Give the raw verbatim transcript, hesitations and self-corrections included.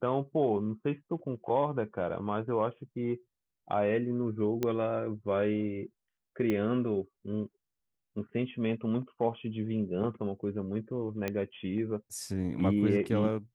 Então, pô, não sei se tu concorda, cara, mas eu acho que a Ellie no jogo ela vai criando um, um sentimento muito forte de vingança, uma coisa muito negativa. Sim, uma coisa que E, ela